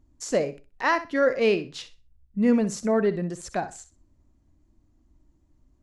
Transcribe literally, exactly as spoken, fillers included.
Sake, act your age, Newman snorted in disgust.